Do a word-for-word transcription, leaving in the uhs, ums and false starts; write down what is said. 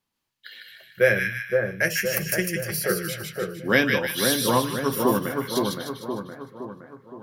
Then, then, as she continued to search, Randolph sprung her format.